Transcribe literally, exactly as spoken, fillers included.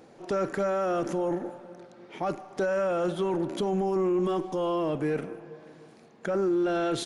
التكاثر حتى زرتم المقابر كلا